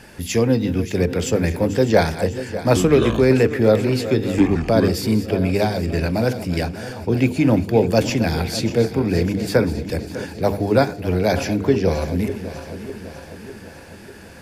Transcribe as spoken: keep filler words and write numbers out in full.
di tutte le persone contagiate, ma solo di quelle più a rischio di sviluppare sintomi gravi della malattia o di chi non può vaccinarsi per problemi di salute. La cura durerà cinque giorni